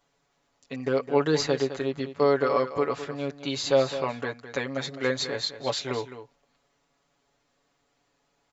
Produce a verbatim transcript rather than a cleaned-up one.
In the older sedentary people, the output of new T cells from the thymus glands was low.